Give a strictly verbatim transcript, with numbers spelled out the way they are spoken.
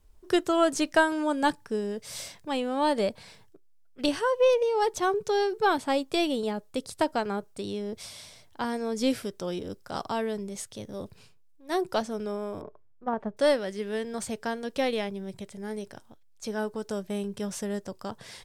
と時間もなく、まあ今までリハビリはちゃんとまあ最低限やってきたかなっていうあの自負というかあるんですけど、なんかそのまあ例えば自分のセカンドキャリアに向けて何か違うことを勉強するとか